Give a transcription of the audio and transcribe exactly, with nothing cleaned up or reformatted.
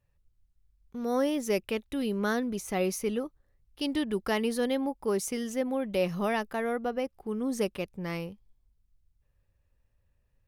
মই এই জেকেটটো ইমান বিচাৰিছিলোঁ কিন্তু দোকানীজনে মোক কৈছিল যে মোৰ দেহৰ আকাৰৰ বাবে কোনো জেকেট নাই।